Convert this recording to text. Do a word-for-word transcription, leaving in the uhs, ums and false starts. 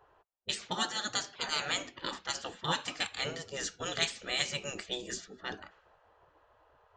Ich fordere das Parlament auf, das sofortige Ende dieses unrechtmäßigen Krieges zu verlangen.